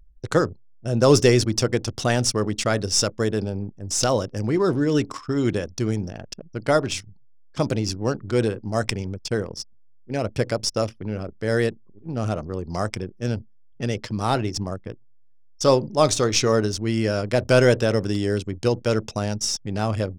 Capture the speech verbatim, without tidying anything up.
the curb. In those days, we took it to plants where we tried to separate it and, and sell it. And we were really crude at doing that. The garbage companies weren't good at marketing materials. We knew how to pick up stuff. We knew how to bury it. We didn't know how to really market it in a, in a commodities market. So long story short is we uh, got better at that over the years. We built better plants. We now have